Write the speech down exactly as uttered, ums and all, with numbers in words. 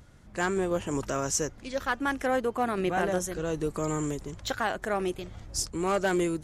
کم میباشه متوسط. اینجا حتما کرای دکان هم میپردازین؟ بله کرای دکان هم میدین. چقدر کرا میدین؟ ما دمی